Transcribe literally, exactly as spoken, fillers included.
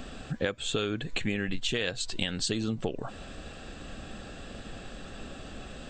episode Community Chest in Season four.